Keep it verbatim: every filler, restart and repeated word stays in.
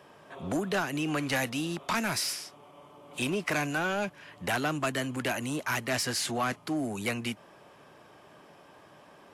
budak ni menjadi panas. Ini kerana dalam badan budak ni ada sesuatu yang di